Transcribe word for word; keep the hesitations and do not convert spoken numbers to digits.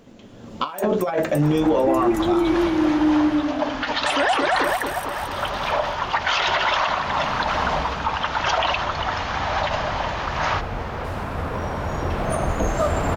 I would like a new alarm clock.